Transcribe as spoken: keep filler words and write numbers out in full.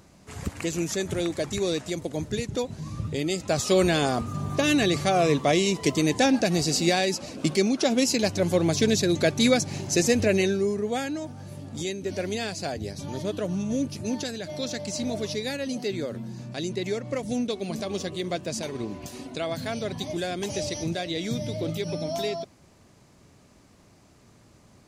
que es un centro educativo de tiempo completo en esta zona tan alejada del país, que tiene tantas necesidades y que muchas veces las transformaciones educativas se centran en lo urbano y en determinadas áreas. Nosotros much, muchas de las cosas que hicimos fue llegar al interior, al interior profundo como estamos aquí en Baltasar Brum, trabajando articuladamente secundaria y U T U con tiempo completo.